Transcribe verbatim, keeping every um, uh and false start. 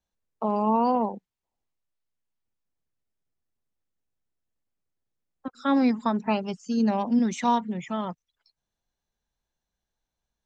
อ๋อค่อนข้างมีความ privacy เนอะหนูชอบหนูชอบ